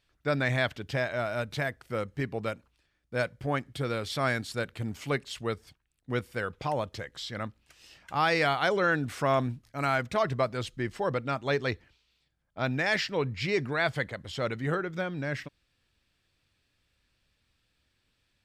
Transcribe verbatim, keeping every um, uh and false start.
then they have to ta- uh, attack the people that that point to the science that conflicts with with their politics. You know, I uh, I learned from, and I've talked about this before, but not lately, a National Geographic episode. Have you heard of them? National.